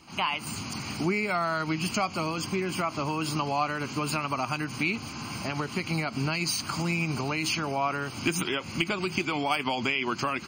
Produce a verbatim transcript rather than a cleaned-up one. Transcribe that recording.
Guys, we are, we just dropped the hose. Peter's dropped the hose in the water that goes down about one hundred feet, and we're picking up nice, clean glacier water. This is, because we keep them alive all day, we're trying to